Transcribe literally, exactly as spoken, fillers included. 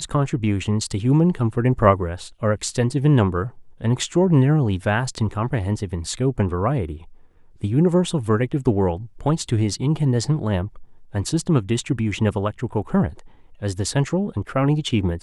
His contributions to human comfort and progress are extensive in number and extraordinarily vast and comprehensive in scope and variety. The universal verdict of the world points to his incandescent lamp and system of distribution of electrical current as the central and crowning achievement